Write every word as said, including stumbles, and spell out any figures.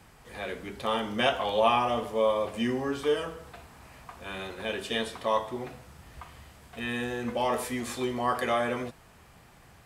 Had a good time, met a lot of uh, viewers there and had a chance to talk to them, and bought a few flea market items.